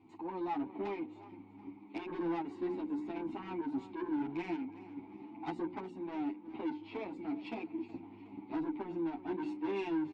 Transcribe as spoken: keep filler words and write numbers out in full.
score a lot of points, and get a lot of assists at the same time is a student of the game. That's a person that plays chess, not checkers. That's a person that understands